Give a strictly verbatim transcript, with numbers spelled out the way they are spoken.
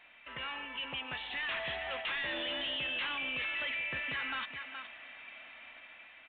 Don't give me my shine. So fine, leave me alone. This place is not my, not my